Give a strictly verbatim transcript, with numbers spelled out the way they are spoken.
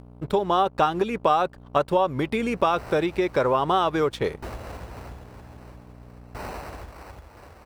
ગ્રંથોમાં કાંગલીપાક અથવા મીટીલીપાક તરીકે કરવામાં આવ્યો છે.